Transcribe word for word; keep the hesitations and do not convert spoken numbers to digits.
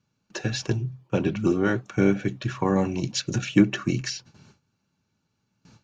Testing, but it will work perfectly for our needs with a few tweaks.